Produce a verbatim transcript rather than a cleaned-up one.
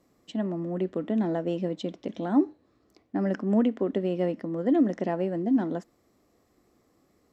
நம்ம மூடி போட்டு நல்லா வேக வச்சு எடுத்துக்கலாம். நம்மளுக்கு மூடி போட்டு வேக வைக்கும்போது நம்மளுக்கு ரவை வந்து நல்லா